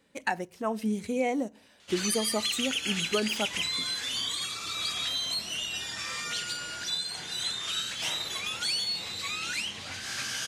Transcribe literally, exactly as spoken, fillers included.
avec l'envie réelle de vous en sortir une bonne fois pour toutes.